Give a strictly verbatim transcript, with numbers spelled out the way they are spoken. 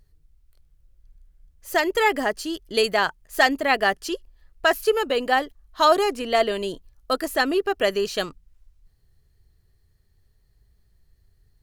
సంత్రాగాఛీ లేదా సంత్రాగాచ్చి పశ్చిమ బెంగాల్, హౌరా జిల్లాలోని ఒక సమీప ప్రదేశం.